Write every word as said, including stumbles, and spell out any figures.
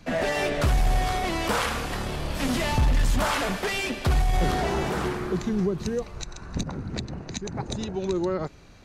Aucune voiture. C'est parti, bon ben voilà.